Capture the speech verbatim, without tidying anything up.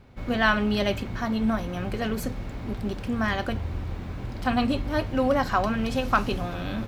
เวลามันมีอะไรผิดพลาดนิดหน่อยเงี้ยมันก็จะรู้สึกหงุดหงิดขึ้นมาแล้วก็ทั้งทั้งที่ถ้ารู้แหละค่ะว่ามันไม่ใช่ความผิดของ